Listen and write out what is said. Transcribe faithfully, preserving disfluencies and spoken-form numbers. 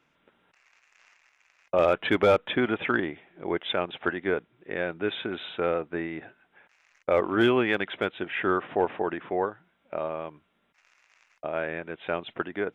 uh, to about two to three, which sounds pretty good. And this is uh, the uh, really inexpensive Shure four forty-four, um, uh, and it sounds pretty good.